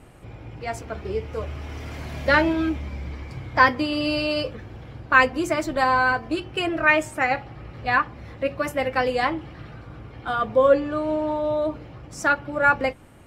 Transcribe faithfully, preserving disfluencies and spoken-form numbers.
Ya seperti itu. Dan tadi pagi saya sudah bikin resep ya, request dari kalian, uh, bolu sakura black